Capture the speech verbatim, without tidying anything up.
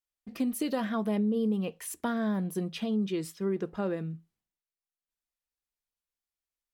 Consider how their meaning expands and changes through the poem.